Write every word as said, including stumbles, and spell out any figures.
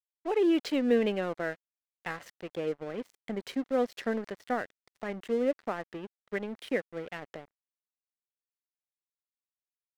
"What are you two mooning over?" asked a gay voice, and the two girls turned with a start to find Julia Crosby grinning cheerfully at them.